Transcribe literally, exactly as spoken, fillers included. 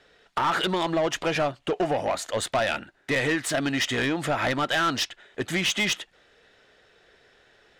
Ach, immer am Lautsprecher der Overhorst aus Bayern. Der hält sein Ministerium für Heimat ernst. Et wichtigt,